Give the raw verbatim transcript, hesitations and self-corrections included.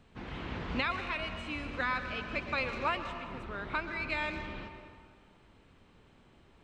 Now we're headed to grab a quick bite of lunch because we're hungry again.